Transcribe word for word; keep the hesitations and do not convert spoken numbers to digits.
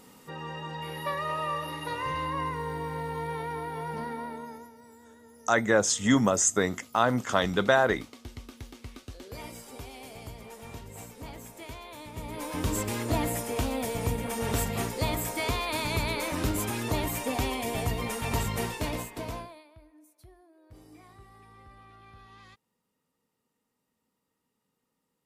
I guess you must think I'm kinda batty.